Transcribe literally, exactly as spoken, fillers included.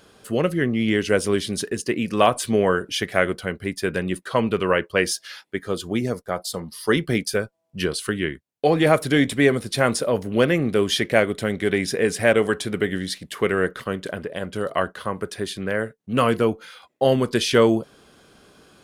If one of your New Year's resolutions is to eat lots more Chicago Town pizza, then you've come to the right place, because we have got some free pizza just for you. All you have to do to be in with a chance of winning those Chicago Town goodies is head over to the Big Reviewski Twitter account and enter our competition there. Now though, on with the show.